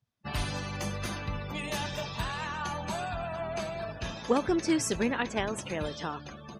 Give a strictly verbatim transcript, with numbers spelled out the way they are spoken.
Welcome to Sabrina Artel's Trailer Talk.